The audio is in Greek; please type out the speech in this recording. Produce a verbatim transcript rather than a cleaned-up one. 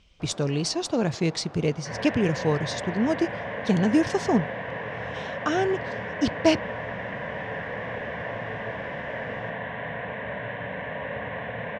Επιστολή σας στο Γραφείο Εξυπηρέτησης και Πληροφόρησης του Δημότη για να διορθωθούν. Αν υπέ...